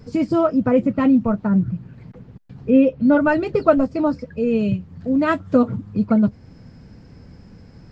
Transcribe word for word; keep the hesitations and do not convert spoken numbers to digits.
proceso y parece tan importante. Eh, normalmente cuando hacemos eh, un acto y cuando